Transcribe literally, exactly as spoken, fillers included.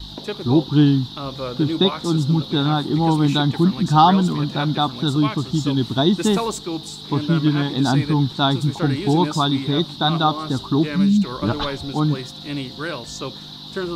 so Brillen versteckt und ich musste dann halt immer, wenn dann Kunden kamen und dann gab es ja so verschiedene Preise, verschiedene in Anführungszeichen Komfort, Qualitätsstandards der Klopfen ja. und